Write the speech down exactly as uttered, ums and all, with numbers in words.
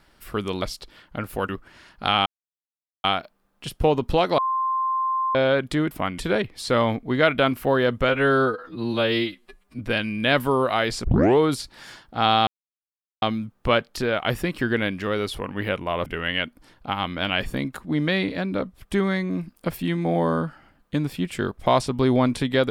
for the list and for to uh, uh, just pull the plug, uh, do it fun today. So we got it done for you. Better late than never, I suppose. Uh, um, but uh, I think you're going to enjoy this one. We had a lot of doing it. Um, and I think we may end up doing a few more in the future, possibly one together.